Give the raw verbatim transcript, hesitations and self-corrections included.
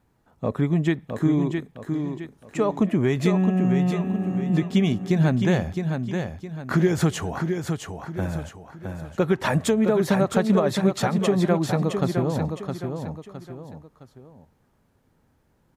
어, 그리고 이제 그, 그리고 이제 그, 조금 좀 외진, 외진 느낌이 있긴 한데, 있긴 한데, 그래서 좋아. 그래서 좋아. 그래서 네. 좋아. 그래서 네. 그러니까 그 단점이라고 그러니까 생각하지 마시고 장점이라고 생각하세요. 생각하세요. 생각하세요. 생각하세요.